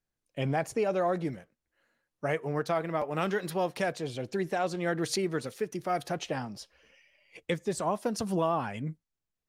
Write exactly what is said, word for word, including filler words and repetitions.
And that's the other argument, right? When we're talking about one hundred twelve catches or three thousand yard receivers or fifty-five touchdowns, if this offensive line